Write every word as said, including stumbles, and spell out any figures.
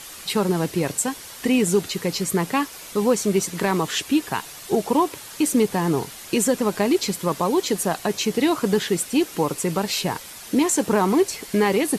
черного перца, три зубчика чеснока, восемьдесят граммов шпика, укроп и сметану. Из этого количества получится от четырёх до шести порций борща. Мясо промыть, нарезать